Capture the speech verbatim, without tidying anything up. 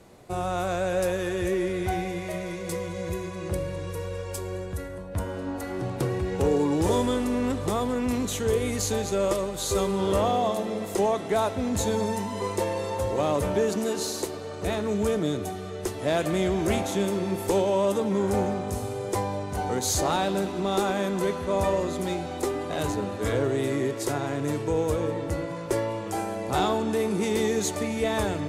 Old woman humming traces of some long forgotten tune, while business and women had me reaching for the moon. Her silent mind recalls me as a very tiny boy, pounding his piano